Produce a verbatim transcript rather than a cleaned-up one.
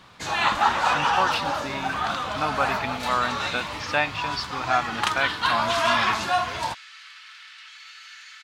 Unfortunately, nobody can warrant that sanctions will have an effect on the community.